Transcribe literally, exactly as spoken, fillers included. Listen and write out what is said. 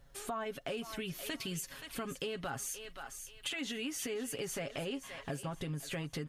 five A three thirties from Airbus. Treasury says S A A has not demonstrated